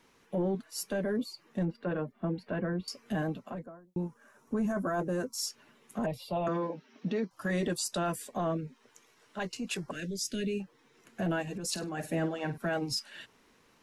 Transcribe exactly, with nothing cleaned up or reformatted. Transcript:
old steaders instead of homesteaders, and I garden. We have rabbits. I sew, do creative stuff. Um, I teach a Bible study, and I just have my family and friends